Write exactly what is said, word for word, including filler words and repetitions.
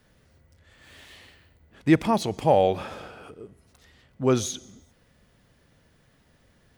The Apostle Paul was